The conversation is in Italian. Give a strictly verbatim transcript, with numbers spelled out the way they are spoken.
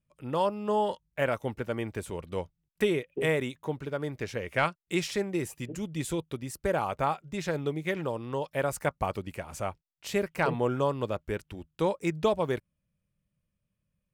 nonno era completamente sordo, te sì. eri completamente cieca e scendesti sì. giù di sotto disperata dicendomi che il nonno era scappato di casa. Cercammo sì. il nonno dappertutto e dopo aver